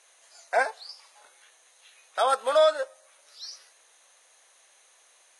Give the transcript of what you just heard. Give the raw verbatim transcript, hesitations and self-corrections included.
ඈ තවත් මොනවද